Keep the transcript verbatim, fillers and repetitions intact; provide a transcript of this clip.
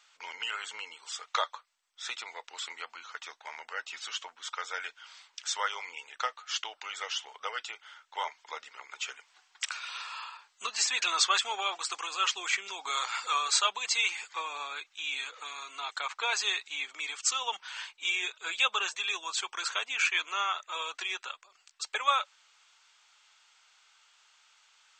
ну, мир изменился. Как? С этим вопросом я бы и хотел к вам обратиться, чтобы вы сказали свое мнение. Как, что произошло? Давайте к вам, Владимир, вначале. Ну, действительно, с восьмого августа произошло очень много э, событий э, и э, на Кавказе, и в мире в целом. И я бы разделил вот все происходившее на э, три этапа. Сперва